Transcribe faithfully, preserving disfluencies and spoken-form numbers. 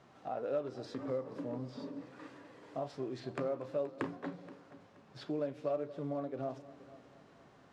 Uh, that was a superb performance, absolutely superb. I felt the scoreline flattered tomorrow morning at half